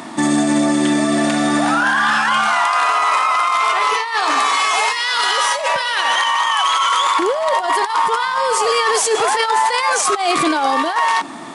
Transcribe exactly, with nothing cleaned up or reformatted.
Super! Oeh, wat een applaus. Jullie hebben superveel fans meegenomen.